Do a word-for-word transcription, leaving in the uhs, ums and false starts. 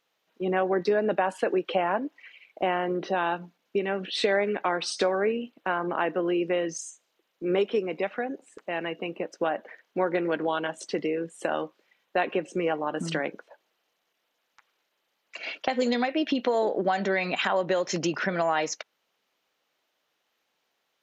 You know, we're doing the best that we can. And, uh, you know, sharing our story, um, I believe, is making a difference. And I think it's what Morgan would want us to do. So that gives me a lot of strength. Kathleen, there might be people wondering how a bill to decriminalize